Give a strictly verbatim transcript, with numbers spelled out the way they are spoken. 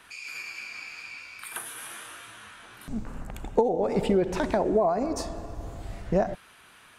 Or if you attack out wide, yeah,